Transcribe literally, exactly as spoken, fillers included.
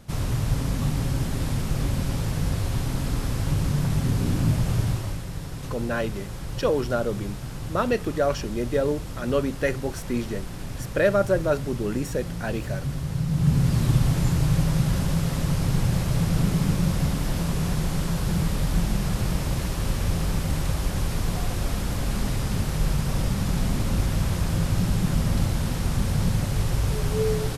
Nájde. Čo už narobím? Máme tu ďalšiu nedeľu a nový Techbox týždeň. Sprevádzať vás budú Liset a Richard.